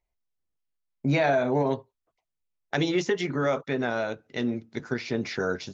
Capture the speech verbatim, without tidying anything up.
Yeah, well, I mean, you said you grew up in a in the Christian church.